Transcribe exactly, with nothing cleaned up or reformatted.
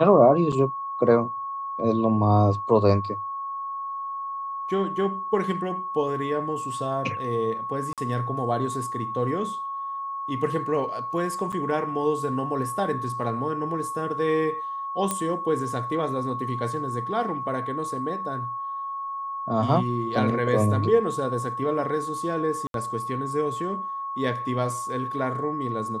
horarios, yo creo, es lo más prudente. Yo, yo, por ejemplo, podríamos usar, eh, puedes diseñar como varios escritorios y, por ejemplo, puedes configurar modos de no molestar. Entonces, para el modo de no molestar de ocio, pues desactivas las notificaciones de Classroom para que no se metan. Ajá, Y al también revés probablemente. también, o sea, desactivas las redes sociales y las cuestiones de ocio y activas el Classroom y las